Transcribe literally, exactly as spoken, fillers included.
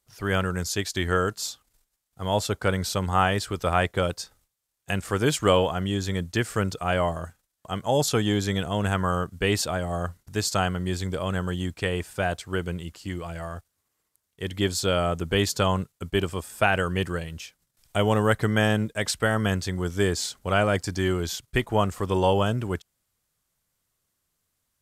three hundred sixty hertz. I'm also cutting some highs with the high cut. And for this row, I'm using a different I R. I'm also using an Ownhammer base I R. This time I'm using the Ownhammer U K Fat Ribbon E Q I R. It gives uh, the bass tone a bit of a fatter mid-range. I want to recommend experimenting with this. What I like to do is pick one for the low end, which